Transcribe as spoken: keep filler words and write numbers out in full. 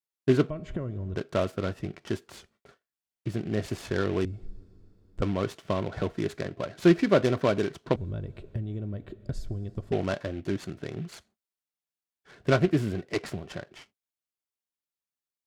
there's a bunch going on that it does that I think just isn't necessarily the most fun or healthiest gameplay. So if you've identified that it's problematic and you're going to make a swing at the format and do some things, then I think this is an excellent change.